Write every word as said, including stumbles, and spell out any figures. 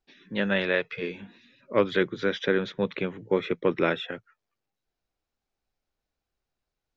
Nie najlepiej — odrzekł ze szczerym smutkiem w głosie Podlasiak.